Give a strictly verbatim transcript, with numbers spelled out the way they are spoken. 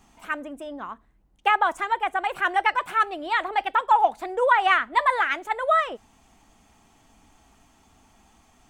ทำจริงๆเหรอแกบอกฉันว่าแกจะไม่ทำแล้วแกก็ทำอย่างนี้อ่ะทำไมแกต้องโกหกฉันด้วยอ่ะนั่นมันหลานฉันด้วย